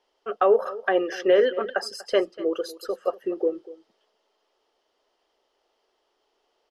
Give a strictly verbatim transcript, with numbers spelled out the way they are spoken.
auch einen Schnell- und Assistent-Modus zur Verfügung.